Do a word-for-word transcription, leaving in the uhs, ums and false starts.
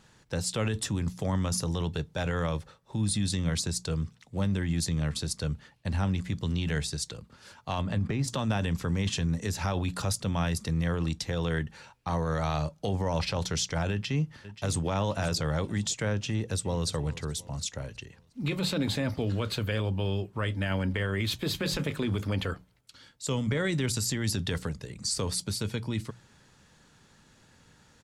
that started to inform us a little bit better of who's using our system, when they're using our system, and how many people need our system. Um, and based on that information is how we customized and narrowly tailored our uh, overall shelter strategy, as well as our outreach strategy, as well as our winter response strategy. Give us an example of what's available right now in Barrie, spe- specifically with winter. So in Barrie, there's a series of different things. So specifically for